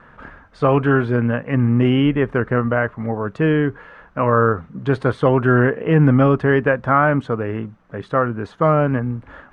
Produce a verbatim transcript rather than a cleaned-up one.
soldiers in the, in need if they're coming back from World War Two, or just a soldier in the military at that time. So they, they started this fund, and